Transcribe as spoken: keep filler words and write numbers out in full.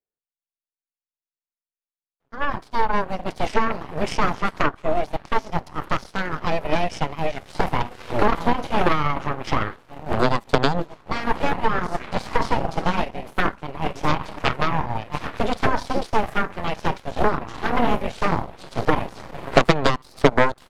Sarah Winterson, Russian Zakov, who is the president of National Aviation Asia Pacific. Thank you, uh, Jean-Michel. Good afternoon. Now, here we are discussing today the Falcon eight X primarily. Could you tell us, since the Falcon eight X was launched, how many have you sold to date? I think that's about